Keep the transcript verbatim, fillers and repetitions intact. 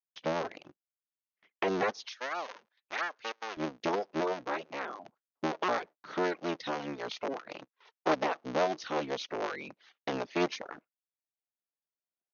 story. And that's true. There are people you don't know right now who aren't currently telling your story, or that will tell your story in the future.